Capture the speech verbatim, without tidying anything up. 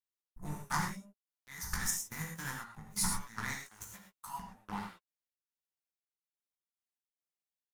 Buchanan es presidente de la Comisión de Letras del Commonwealth.